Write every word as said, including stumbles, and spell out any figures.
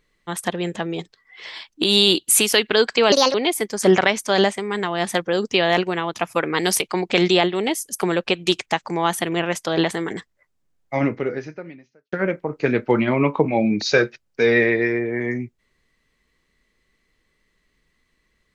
Va a estar bien también. Y si soy productiva el lunes, entonces el resto de la semana voy a ser productiva de alguna u otra forma. No sé, como que el día lunes es como lo que dicta cómo va a ser mi resto de la semana. Ah, bueno, pero ese también está chévere porque le pone a uno como un set de,